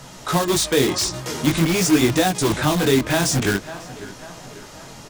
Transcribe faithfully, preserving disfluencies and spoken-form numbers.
Cargo space. You can easily adapt to accommodate passenger.